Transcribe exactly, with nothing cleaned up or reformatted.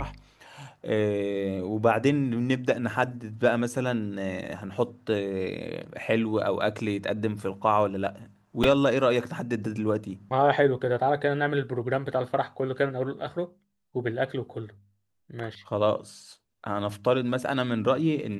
آه، وبعدين نبدأ نحدد بقى مثلا آه، هنحط آه، حلو او اكل يتقدم في القاعة ولا لا. ويلا ايه رأيك نحدد ده دلوقتي؟ ما حلو كده، تعالى كده نعمل البروجرام بتاع الفرح كله كده من اوله لاخره، وبالاكل وكله. ماشي. خلاص هنفترض مثلا، انا من رأيي ان